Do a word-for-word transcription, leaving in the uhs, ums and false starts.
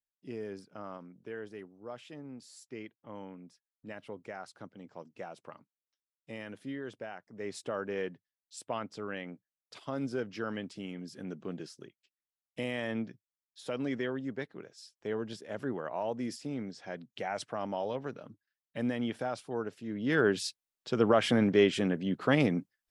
is um, there's a Russian state-owned natural gas company called Gazprom. And a few years back, they started sponsoring tons of German teams in the Bundesliga. And suddenly they were ubiquitous. They were just everywhere. All these teams had Gazprom all over them. And then you fast forward a few years to the Russian invasion of Ukraine,